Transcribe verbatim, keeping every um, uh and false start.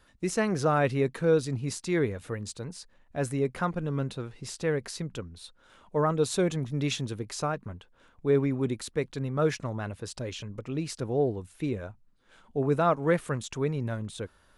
This anxiety occurs in hysteria, for instance, as the accompaniment of hysteric symptoms, or under certain conditions of excitement, where we would expect an emotional manifestation, but least of all of fear, or without reference to any known circumstance.